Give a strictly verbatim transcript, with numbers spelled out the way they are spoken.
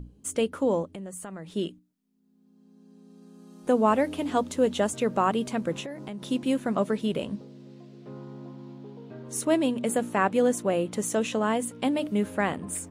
Stay cool in the summer heat. The water can help to adjust your body temperature and keep you from overheating. Swimming is a fabulous way to socialize and make new friends.